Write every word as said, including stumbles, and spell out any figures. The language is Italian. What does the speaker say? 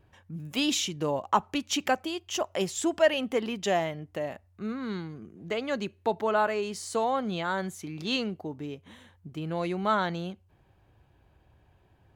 Viscido, appiccicaticcio e super intelligente. Mm, degno di popolare i sogni, anzi gli incubi di noi umani?